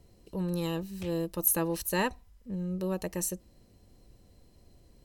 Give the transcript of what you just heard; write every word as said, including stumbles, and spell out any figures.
U mnie w podstawówce była taka sytuacja,